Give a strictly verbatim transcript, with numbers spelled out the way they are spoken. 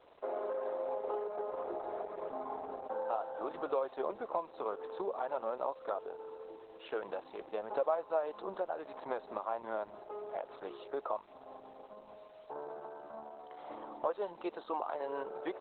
Hallo liebe Leute und willkommen zurück zu einer neuen Ausgabe. Schön, dass ihr wieder mit dabei seid und an alle, die zum ersten Mal reinhören, herzlich willkommen. Heute geht es um einen wirklich